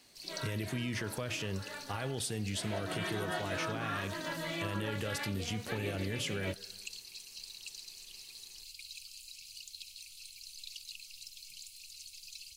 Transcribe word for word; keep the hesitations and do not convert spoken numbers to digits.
And if we use your question, I will send you some articulate fly swag. And I know, Dustin, as you pointed out on your Instagram,